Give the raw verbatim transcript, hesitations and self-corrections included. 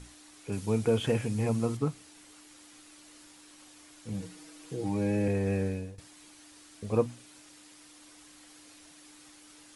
طيب وانت شايف ان هي مناسبة؟ مم. و... وجربت